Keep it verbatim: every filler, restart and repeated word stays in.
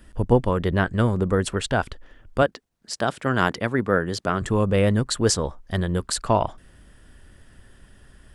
Popopo did not know the birds were stuffed, but, stuffed or not, every bird is bound to obey a Knook's whistle and a Knook's call.